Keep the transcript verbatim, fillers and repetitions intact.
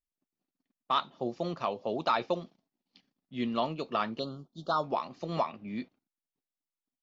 八號風球好大風，元朗玉蘭徑依家橫風橫雨